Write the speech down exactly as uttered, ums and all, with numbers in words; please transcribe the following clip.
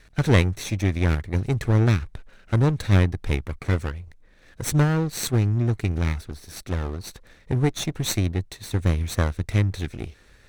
At length she drew the article into her lap and untied the paper covering. A small swing looking-glass was disclosed, in which she proceeded to survey herself attentively.